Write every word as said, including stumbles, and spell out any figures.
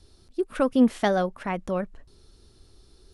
"You croaking fellow," cried Thorpe.